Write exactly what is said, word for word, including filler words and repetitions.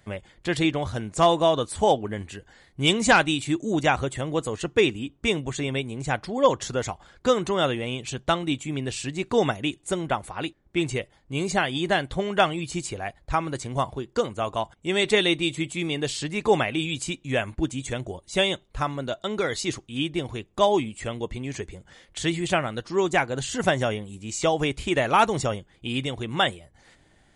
因为这是一种很糟糕的错误认知。宁夏地区物价和全国走势背离，并不是因为宁夏猪肉吃得少，更重要的原因是当地居民的实际购买力增长乏力，并且宁夏一旦通胀预期起来，他们的情况会更糟糕，因为这类地区居民的实际购买力预期远不及全国，相应他们的恩格尔系数一定会高于全国平均水平，持续上涨的猪肉价格的示范效应以及消费替代拉动效应一定会蔓延。